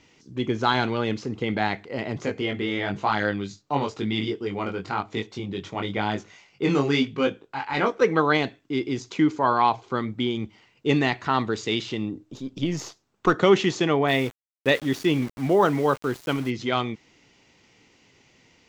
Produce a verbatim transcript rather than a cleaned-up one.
because Zion Williamson came back and set the N B A on fire and was almost immediately one of the top fifteen to twenty guys in the league. But I don't think Morant is too far off from being in that conversation. He, he's precocious in a way that you're seeing more and more for some of these young